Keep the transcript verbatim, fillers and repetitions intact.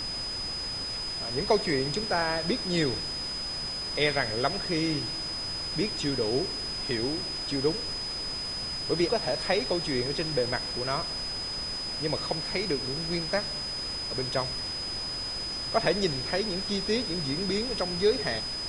À, những câu chuyện chúng ta biết nhiều, e rằng lắm khi biết chưa đủ, hiểu chưa đúng. Bởi vì có thể thấy câu chuyện ở trên bề mặt của nó, nhưng mà không thấy được những nguyên tắc ở bên trong. Có thể nhìn thấy những chi tiết, những diễn biến ở trong giới hạn,